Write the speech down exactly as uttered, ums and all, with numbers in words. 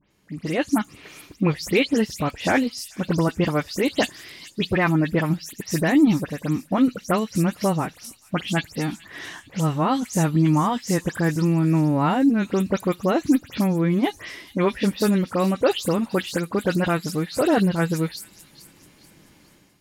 интересно. Мы встретились, пообщались. Это была первая встреча. И прямо на первом свидании вот этом он стал со мной целоваться. Очень активно. Целовался, обнимался. Я такая думаю, ну ладно, это он такой классный, почему бы и нет. И, в общем, все намекало на то, что он хочет какую-то одноразовую историю, одноразовую